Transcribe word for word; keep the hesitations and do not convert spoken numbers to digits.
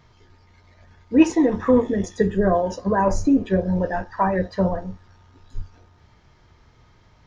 Recent improvements to drills allow seed drilling without prior tilling.